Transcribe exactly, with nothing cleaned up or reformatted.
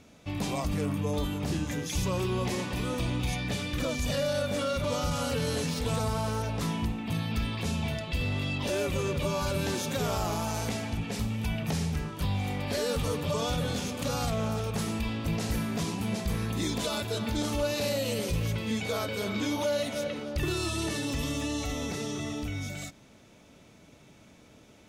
Rock and roll is the son of the blues, 'cause everybody's got, everybody's got, everybody's got. You got the new age, you got the new age blues.